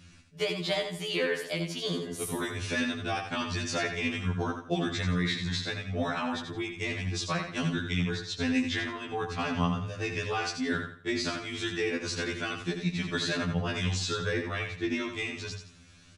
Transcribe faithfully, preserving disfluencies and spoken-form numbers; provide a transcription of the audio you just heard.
than Gen Zers and teens. According to Fandom dot com's Inside Gaming report, older generations are spending more hours per week gaming, despite younger gamers spending generally more time on them than they did last year. Based on user data, the study found fifty-two percent of millennials surveyed ranked video games as